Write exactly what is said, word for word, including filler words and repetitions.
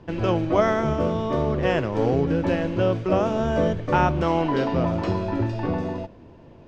In the world and older than the blood I've known river.